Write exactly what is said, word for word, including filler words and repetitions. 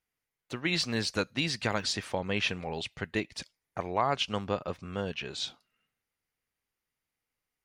The reason is that these galaxy formation models predict a large number of mergers.